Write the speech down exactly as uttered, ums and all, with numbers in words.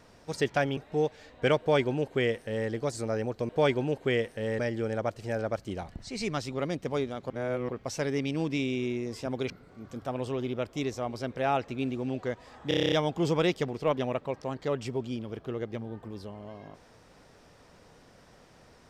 Forse il timing può, però poi comunque eh, le cose sono andate molto poi comunque eh, meglio nella parte finale della partita. Sì, sì, ma sicuramente poi eh, col passare dei minuti siamo cresciuti, tentavano solo di ripartire, stavamo sempre alti, quindi comunque abbiamo concluso parecchio, purtroppo abbiamo raccolto anche oggi pochino per quello che abbiamo concluso.